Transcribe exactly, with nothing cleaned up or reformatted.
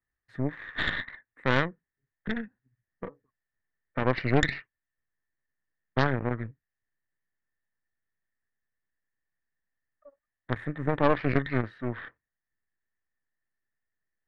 شوف، فاهم؟ تعرفش جورج؟ اه يا راجل. بس انت ازاي متعرفش جورج وسوف؟